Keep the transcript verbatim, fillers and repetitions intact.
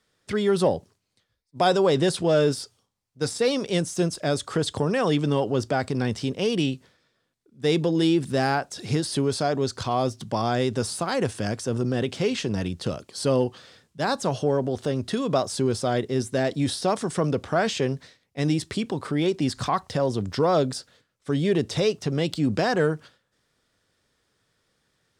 three years old. By the way, this was the same instance as Chris Cornell, even though it was back in nineteen eighty. They believed that his suicide was caused by the side effects of the medication that he took. So that's a horrible thing too about suicide, is that you suffer from depression and these people create these cocktails of drugs for you to take to make you better.